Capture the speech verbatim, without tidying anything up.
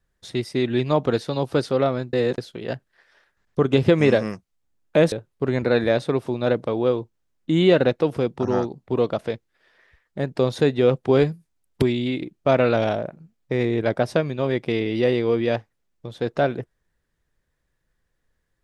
Sí, sí, Luis, no, pero eso no fue solamente eso, ya. Porque es que mira, Ujú. eso, porque en realidad solo fue una arepa de huevo. Y el resto fue Ajá. puro, puro café. Entonces yo después fui para la, eh, la casa de mi novia, que ella llegó de viaje. Entonces tarde.